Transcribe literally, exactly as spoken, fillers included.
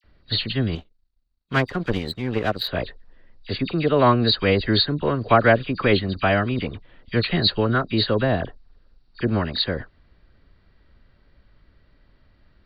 Mister Jimmy, my company is nearly out of sight. If you can get along this way through simple and quadratic equations by our meeting, your chance will not be so bad. Good morning, sir.